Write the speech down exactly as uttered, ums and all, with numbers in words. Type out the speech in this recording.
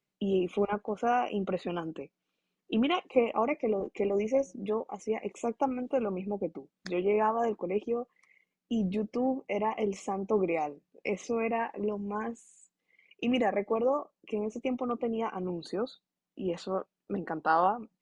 y fue una cosa impresionante. Y mira que ahora que lo, que lo dices, yo hacía exactamente lo mismo que tú. Yo llegaba del colegio y YouTube era el santo grial. Eso era lo más... Y mira, recuerdo que en ese tiempo no tenía anuncios y eso me encantaba.